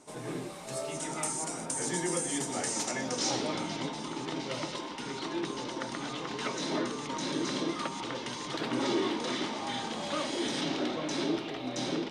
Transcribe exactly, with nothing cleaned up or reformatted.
Just keep your hands on it. That's usually what they use like. I didn't know what